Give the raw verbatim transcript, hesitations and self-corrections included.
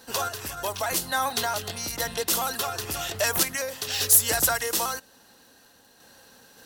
But right now, now me then they call every day. See us how they ball.